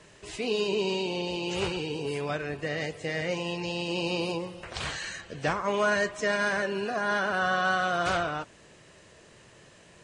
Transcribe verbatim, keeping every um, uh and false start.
في وردتين دعوة النار